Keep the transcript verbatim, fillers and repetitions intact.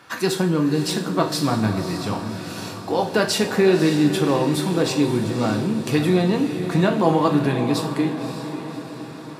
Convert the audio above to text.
크게 설명된 체크박스 만나게 되죠. 꼭 다 체크해야 될 일처럼 성가시게 굴지만 개 중에는 그냥 넘어가도 되는 게 섞여 있다.